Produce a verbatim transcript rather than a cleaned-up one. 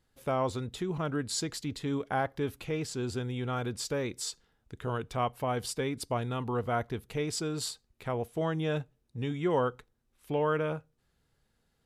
one thousand two hundred sixty-two active cases in the United States. The current top five states by number of active cases: California, New York, Florida,